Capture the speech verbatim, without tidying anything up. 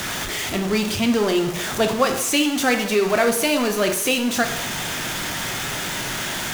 and rekindling, like what Satan tried to do. What I was saying was like Satan tried